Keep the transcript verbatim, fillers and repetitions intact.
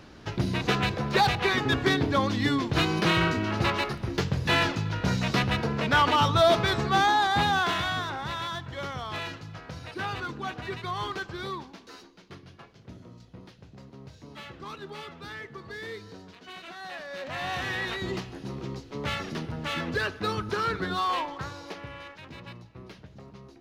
Just can't depend on you. Now my love is mine, girl. Tell me what you gonna do. Cause you won't think for me. Hey, hey. Just don't turn me on.